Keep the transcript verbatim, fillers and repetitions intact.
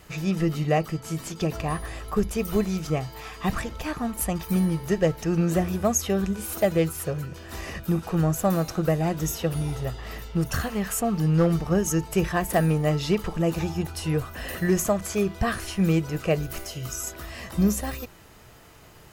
Rive du lac Titicaca, côté bolivien. Après quarante-cinq minutes de bateau, nous arrivons sur l'Isla del Sol. Nous commençons notre balade sur l'île. Nous traversons de nombreuses terrasses aménagées pour l'agriculture. Le sentier est parfumé d'eucalyptus. Nous arrivons